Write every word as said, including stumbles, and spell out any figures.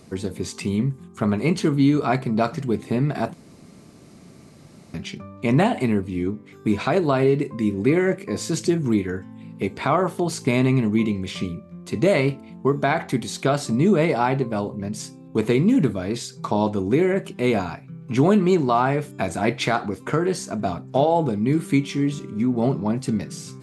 members of his team from an interview I conducted with him at the convention. In that interview, we highlighted the Lyric Assistive Reader, a powerful scanning and reading machine. Today, we're back to discuss new A I developments with a new device called the Lyric A I. Join me live as I chat with Curtis about all the new features you won't want to miss.